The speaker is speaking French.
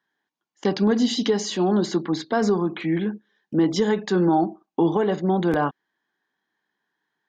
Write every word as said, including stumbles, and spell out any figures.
Cette modification ne s'oppose pas au recul, mais directement au relèvement de l'arme.